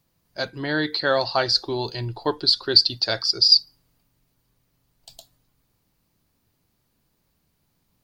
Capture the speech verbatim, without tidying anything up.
at Mary Carroll High School in Corpus Christi, Texas.